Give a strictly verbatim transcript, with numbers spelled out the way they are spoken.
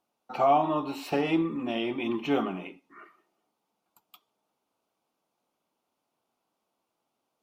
There is a town of the same name in Germany.